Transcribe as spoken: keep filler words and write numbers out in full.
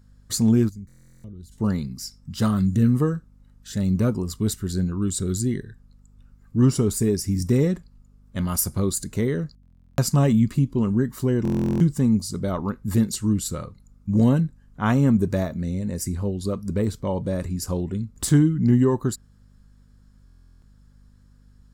person lives in Colorado Springs. John Denver, Shane Douglas whispers into Russo's ear. Russo says he's dead. Am I supposed to care? Last night, you people and Ric Flair learned two things about Vince Russo. One, I am the Batman, as he holds up the baseball bat he's holding. Two, New Yorkers